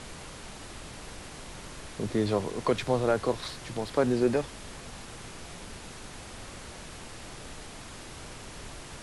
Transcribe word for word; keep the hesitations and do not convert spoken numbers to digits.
Ok, genre, quand tu penses à la Corse, tu penses pas à des odeurs?